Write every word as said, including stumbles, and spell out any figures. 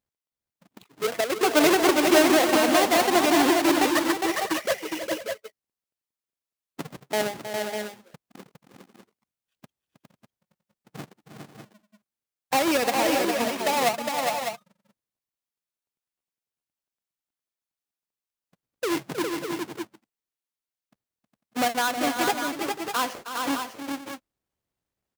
يا خليتنا كلنا بربلين ما ايوه ده حقيقي ده حقيقي ما انا عشان كده عشان